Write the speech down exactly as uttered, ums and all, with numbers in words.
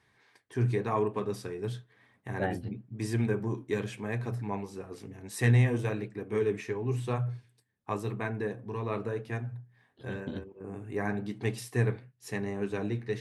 Türkiye'de Avrupa'da sayılır. Yani Bence. bizim bizim de bu yarışmaya katılmamız lazım. Yani seneye özellikle böyle bir şey olursa hazır ben de buralardayken eee, yani gitmek isterim. Seneye özellikle